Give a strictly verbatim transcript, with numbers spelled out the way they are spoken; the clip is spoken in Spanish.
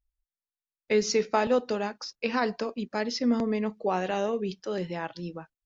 El cefalotórax es alto y parece más o menos cuadrado visto desde arriba.